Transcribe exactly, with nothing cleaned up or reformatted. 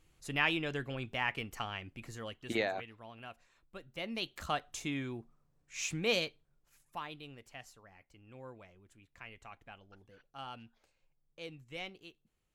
So now you know they're going back in time because they're like, this yeah. was waited long enough. But then they cut to Schmidt finding the Tesseract in Norway, which we kind of talked about a little bit. Um, and then it